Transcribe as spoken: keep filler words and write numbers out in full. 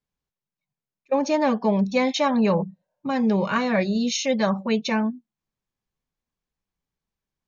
中间的拱肩上有曼努埃尔一世的徽章。